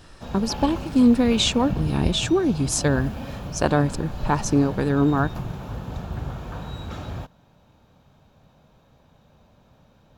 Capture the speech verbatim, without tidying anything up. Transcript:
"I was back again very shortly, I assure you, sir," said Arthur, passing over the remark.